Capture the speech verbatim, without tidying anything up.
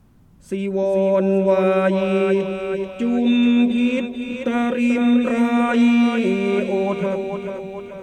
สิวรวายจุมพิตริมไรโอท